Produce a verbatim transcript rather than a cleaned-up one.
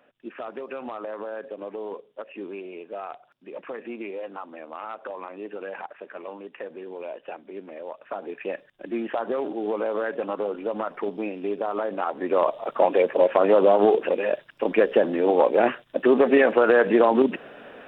ဒီစာချုပ်ထဲမှာလည်းပဲကျွန်တော်တို့ F U A ကဒီအဖွဲ့အစည်းတွေရဲ့နာမည်မှာတော်လှန်ရေးဆိုတဲ့ဟာစကားလုံးလေးထည့်ပေးဖို့လည်းအကြံပေးမယ်ပေါ့အစဒီဖြင့်ဒီစာချုပ်ကိုလည်းပဲကျွန်တော်တို့ဒီကမှထိုးပြီးလေးစားလိုက်နာပြီးတော့အကောင့်တွေပေါ်ဆောင်ရွက်သွားဖို့ဆိုတဲ့တုံ့ပြန်ချက်မျိုးပေါ့ဗျာအထူးသဖြင့်ဆိုတဲ့ဒီကောင်လူ